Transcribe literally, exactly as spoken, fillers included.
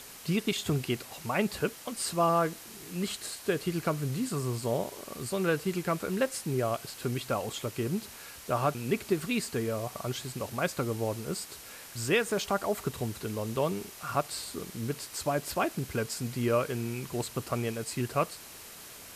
Die Richtung geht auch mein Tipp. Und zwar nicht der Titelkampf in dieser Saison, sondern der Titelkampf im letzten Jahr ist für mich da ausschlaggebend. Da hat Nick de Vries, der ja anschließend auch Meister geworden ist, sehr, sehr stark aufgetrumpft in London, hat mit zwei zweiten Plätzen, die er in Großbritannien erzielt hat,